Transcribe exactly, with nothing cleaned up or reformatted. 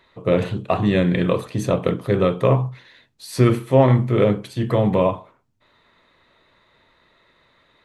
s'appelle Alien et l'autre qui s'appelle Predator, se font un peu un petit combat.